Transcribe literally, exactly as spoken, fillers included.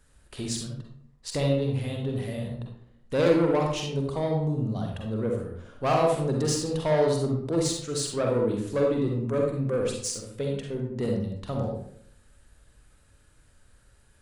Casement, standing hand in hand, they were watching the calm moonlight on the river, while from the distant halls the boisterous revelry floated in broken bursts of faint-heard din and tumult.